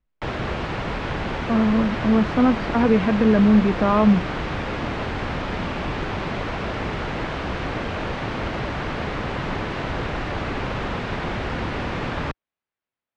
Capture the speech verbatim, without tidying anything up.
اه، هو السمك بصراحة بيحب الليمون بيطعمه.